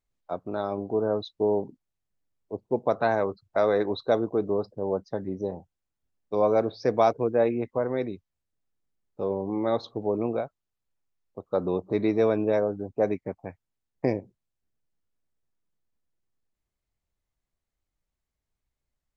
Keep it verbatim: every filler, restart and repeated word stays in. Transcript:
अपना अंकुर है उसको उसको पता है, उसका एक उसका भी कोई दोस्त है वो अच्छा डीजे है। तो अगर उससे बात हो जाएगी एक बार मेरी, तो मैं उसको बोलूंगा, उसका दोस्त ही डीजे बन जाएगा, उसमें क्या दिक्कत है।